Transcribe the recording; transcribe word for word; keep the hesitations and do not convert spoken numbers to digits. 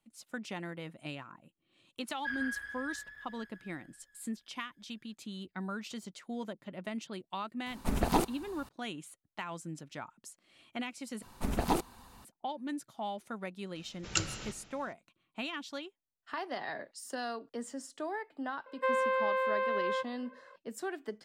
It's for generative A I. It's Altman's first public appearance since ChatGPT emerged as a tool that could eventually augment or even replace thousands of jobs. And Axios says Altman's call for regulation is historic. Hey, Ashley. Hi there. So is historic not because he called for regulation? It's sort of the